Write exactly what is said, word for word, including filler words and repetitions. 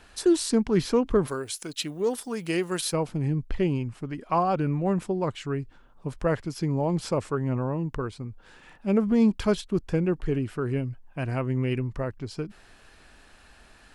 This is simply so perverse that she willfully gave herself and him pain for the odd and mournful luxury of practicing long-suffering on her own person, and of being touched with tender pity for him at having made him practice it.